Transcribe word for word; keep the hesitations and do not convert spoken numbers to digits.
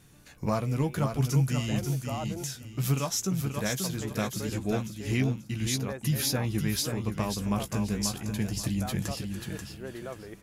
Waren er ook rapporten die, die verrasten bedrijfsresultaten die gewoon heel illustratief zijn geweest voor bepaalde markttendensen in twintig drieëntwintig.